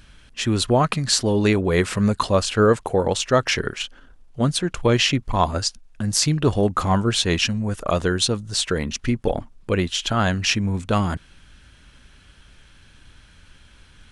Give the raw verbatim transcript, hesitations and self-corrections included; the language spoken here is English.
She was walking slowly away from the cluster of coral structures. Once or twice she paused and seemed to hold conversation with others of the strange people, but each time she moved on.